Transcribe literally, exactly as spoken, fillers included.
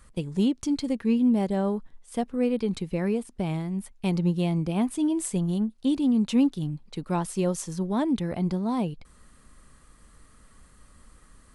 They leaped into the green meadow, separated into various bands, and began dancing and singing, eating and drinking, to Graciosa's wonder and delight.